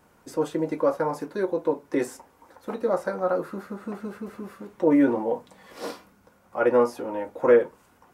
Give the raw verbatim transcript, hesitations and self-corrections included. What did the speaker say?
そうしてみてくださいませということです。それでは、さよなら、うふふふふふふふというのも、あれなんですよね、これ、